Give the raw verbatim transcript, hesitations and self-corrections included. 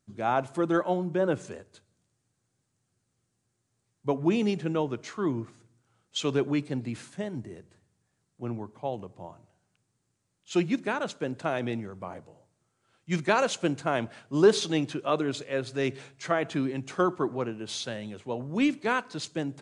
God for their own benefit. But we need to know the truth so that we can defend it when we're called upon. So you've got to spend time in your Bible. You've got to spend time listening to others as they try to interpret what it is saying as well. We've got to spend